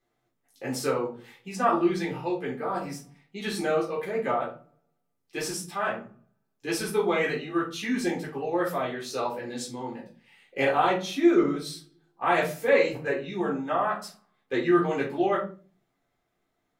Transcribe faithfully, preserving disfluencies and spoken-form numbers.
And so he's not losing hope in God. He's, he just knows, okay, God, this is time. This is the way that you are choosing to glorify yourself in this moment. And I choose, I have faith that you are not, that you are going to glorify.